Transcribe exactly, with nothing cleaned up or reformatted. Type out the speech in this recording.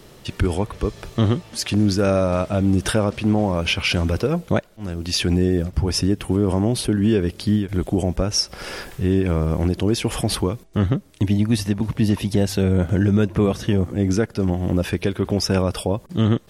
petit peu rock-pop, mmh. ce qui nous a amené très rapidement à chercher un batteur. Ouais. On a auditionné pour essayer de trouver vraiment celui avec qui le courant passe, et euh, on est tombé sur François. Mmh. Et puis du coup c'était beaucoup plus efficace, euh, le mode Power Trio. Exactement, on a fait quelques concerts à trois, mmh.